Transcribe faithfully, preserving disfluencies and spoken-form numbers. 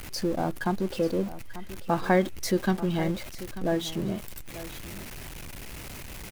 to a complicated or hard to comprehend large unit.